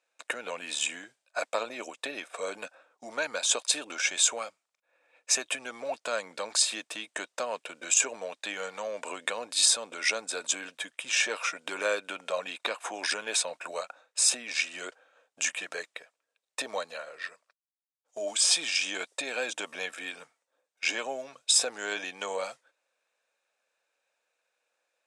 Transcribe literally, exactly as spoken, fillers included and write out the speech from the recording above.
qu'un dans les yeux, à parler au téléphone ou même à sortir de chez soi. C'est une montagne d'anxiété que tente de surmonter un nombre grandissant de jeunes adultes qui cherchent de l'aide dans les carrefours Jeunesse-Emploi, C J E, du Québec. Témoignage. Au C J E Thérèse de Blainville, Jérôme, Samuel et Noah